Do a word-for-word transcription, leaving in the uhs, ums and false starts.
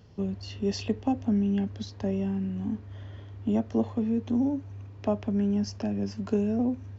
Если папа меня постоянно, я плохо веду, папа меня ставит в гэ эл,